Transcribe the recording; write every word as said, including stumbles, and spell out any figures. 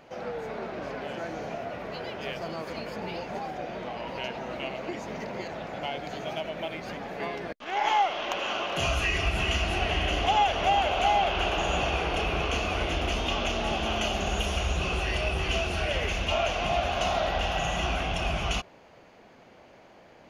No, this is another money thing for you.